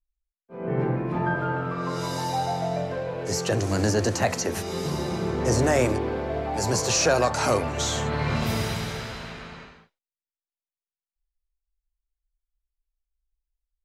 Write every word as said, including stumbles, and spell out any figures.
This gentleman is a detective. His name is Mister Sherlock Holmes.